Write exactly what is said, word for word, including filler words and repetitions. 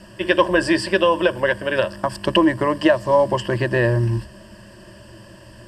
Και το έχουμε ζήσει και το βλέπουμε καθημερινά. Αυτό το μικρό και αθώο, όπως το έχετε